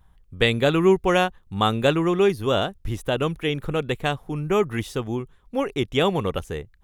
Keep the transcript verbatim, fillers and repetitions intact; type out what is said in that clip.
বেংগালুৰুৰ পৰা মাংগালুৰুলৈ যোৱা ভিষ্টাড'ম ট্ৰেইনখনত দেখা সুন্দৰ দৃশ্যবোৰ মোৰ এতিয়াও মনত আছে।